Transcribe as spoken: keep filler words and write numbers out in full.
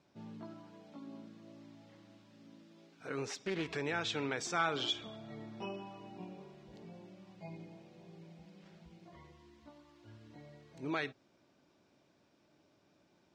Un spirit tenia și un mesaj numai